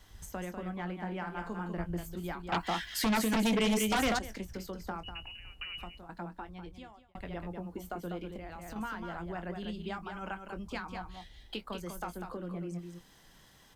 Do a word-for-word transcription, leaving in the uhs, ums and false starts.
storia coloniale italiana come andrebbe studiata. Sui nostri libri di storia c'è scritto soltanto fatto la campagna di Etiopia, che abbiamo conquistato l'Eritrea e la Somalia, la guerra di Libia, ma non raccontiamo che cosa è stato il colonialismo